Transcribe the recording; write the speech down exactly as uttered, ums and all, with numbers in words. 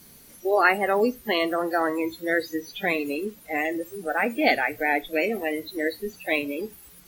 Well, I had always planned on going into nurses training, and this is what I did. I graduated and went into nurses training,